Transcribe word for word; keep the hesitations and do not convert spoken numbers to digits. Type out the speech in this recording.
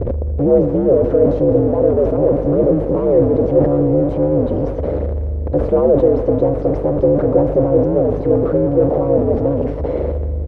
Your zeal for achieving better results might inspire you to take on new challenges. Astrologers suggest accepting progressive ideas to improve your quality of life.